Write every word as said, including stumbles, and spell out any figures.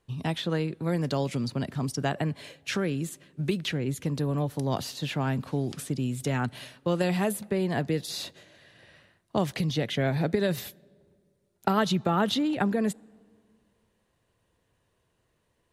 Actually, we're in the doldrums when it comes to that. And trees, big trees, can do an awful lot to try and cool cities down. Well, there has been a bit of conjecture, a bit of argy-bargy. I'm going to